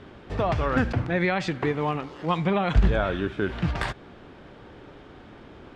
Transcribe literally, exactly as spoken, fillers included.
Sorry. Maybe I should be the one one below. Yeah, you should.